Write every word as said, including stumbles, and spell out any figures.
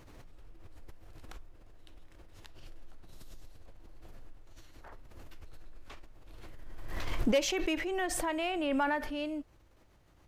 দেশের বিভিন্ন স্থানে নির্মাণাধীন